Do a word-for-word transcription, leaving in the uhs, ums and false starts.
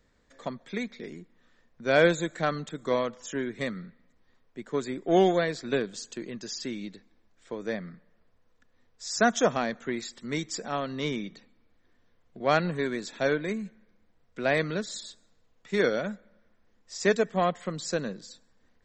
completely those who come to God through him, because he always lives to intercede for them. Such a high priest meets our need, one who is holy, blameless, pure, set apart from sinners,